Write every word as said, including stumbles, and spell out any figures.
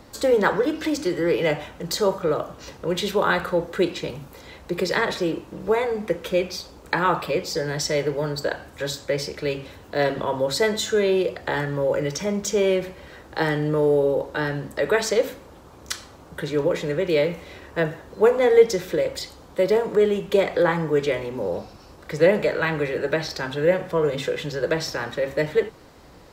Doing that, will you please do the, you know, and talk a lot, which is what I call preaching. Because actually, when the kids, our kids, and I say the ones that just basically um, are more sensory and more inattentive and more um, aggressive, because you're watching the video, um, when their lids are flipped, they don't really get language anymore, because they don't get language at the best time, so they don't follow instructions at the best time. So if they're flipped,